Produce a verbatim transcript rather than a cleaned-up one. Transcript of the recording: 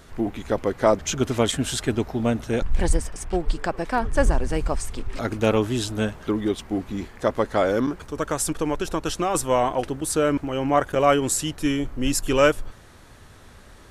spółki K P K. Przygotowaliśmy wszystkie dokumenty. Prezes spółki K P K Cezary Zajkowski. Akt darowizny. Drugi od spółki K P K M. To taka symptomatyczna też nazwa. Autobusem mają markę Lion City, Miejski Lew.